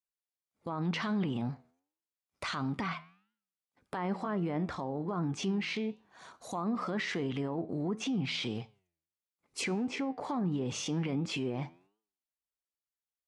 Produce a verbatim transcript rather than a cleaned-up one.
王昌龄，唐代。百花源头望京师，黄河水流无尽时。穷秋旷野行人绝，